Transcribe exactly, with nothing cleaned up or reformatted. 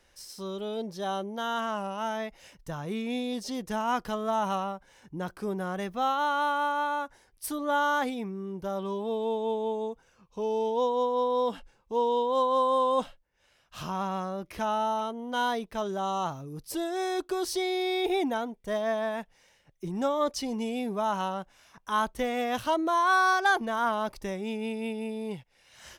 するんじゃない。大事だからなくなれば辛いんだろう。おーおー儚いから美しいなんて命には当てはまらなくていい。